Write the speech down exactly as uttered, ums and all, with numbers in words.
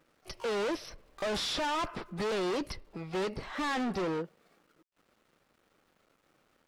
It is a sharp blade with handle.